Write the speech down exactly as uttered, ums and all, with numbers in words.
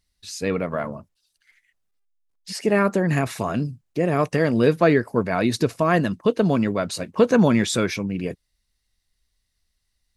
Just say whatever I want. Just get out there and have fun. Get out there and live by your core values. Define them. Put them on your website. Put them on your social media.